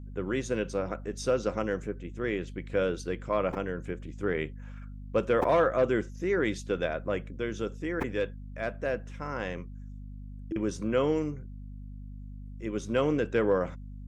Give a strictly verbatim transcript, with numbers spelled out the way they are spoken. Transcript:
the reason it's a it says one hundred fifty-three is because they caught one hundred fifty-three. But there are other theories to that. Like there's a theory that at that time it was known it was known that there were